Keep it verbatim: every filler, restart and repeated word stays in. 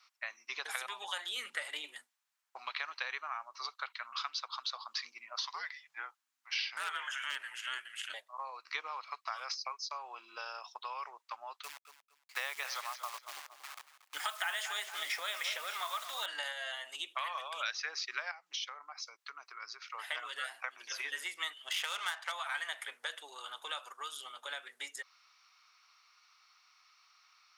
يعني دي كانت حاجه. بس بيبقوا غاليين تقريبا. هم كانوا تقريبا على ما اتذكر كانوا الخمسه ب خمسة وخمسين جنيه اصلا. غالي مش لا لا مش غالي مش غالي مش غالي اه وتجيبها وتحط عليها الصلصه والخضار والطماطم تلاقيها جاهزه معاك على طول. نحط عليها شويه من شويه من الشاورما برضو ولا نجيب اه اه اساسي؟ لا يا عم الشاورما احسن، التونه هتبقى زفره. حلو ده لذيذ منه. والشاورما هتروق علينا كريبات وناكلها بالرز وناكلها بالبيتزا.